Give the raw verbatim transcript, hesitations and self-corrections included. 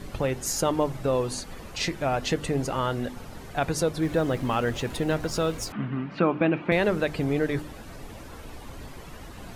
played some of those ch- uh, chiptunes on episodes we've done, like modern chiptune episodes. Mm-hmm. So I've been a fan of that community